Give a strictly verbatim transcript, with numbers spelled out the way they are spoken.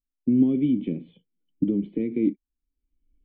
moviĝas dum sekaj